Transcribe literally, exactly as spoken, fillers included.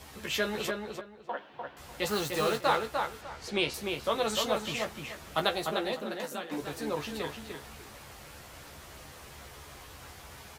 Причем, ясно, что сделали так. Смесь, смесь. Он разрешена в пищу. Однако, несмотря на это, наказали мудрецы нарушители.